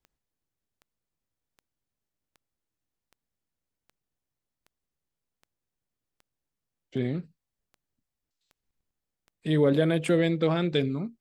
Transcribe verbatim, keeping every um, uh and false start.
Sí. Igual ya han hecho eventos antes, ¿no?